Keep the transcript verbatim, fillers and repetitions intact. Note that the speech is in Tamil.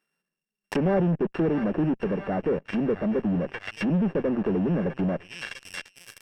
குமாரின் பெற்றோரை மகிழ்விப்பதற்காக இந்த தம்பதியினர் இந்து சடங்குகளையும் நடத்தினர்.